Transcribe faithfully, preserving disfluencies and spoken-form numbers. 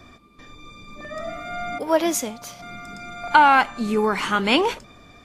What is it? Uh, you're humming?